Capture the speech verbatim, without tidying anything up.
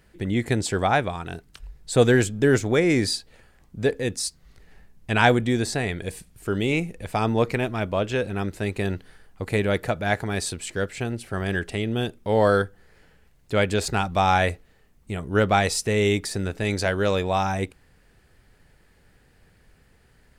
and you can survive on it. So there's there's ways that it's, and I would do the same. If for me, if I'm looking at my budget and I'm thinking, okay, do I cut back on my subscriptions from entertainment, or do I just not buy, you know, ribeye steaks and the things I really like?